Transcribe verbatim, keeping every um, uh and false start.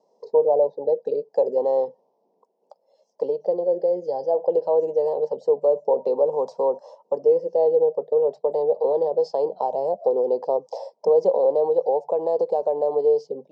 Export वाला option पे click कर देना है। क्लिक करने के बाद गाइस यहाँ से आपको लिखा हुआ दिख जाएगा यहाँ पे सबसे ऊपर पोर्टेबल हॉटस्पॉट, और देख सकते हैं जो मेरा पोर्टेबल हॉटस्पॉट है यहाँ पे ऑन, यहाँ पे साइन आ रहा है ऑन होने का। तो वैसे ऑन है, मुझे ऑफ करना है तो क्या करना है, मुझे सिंपली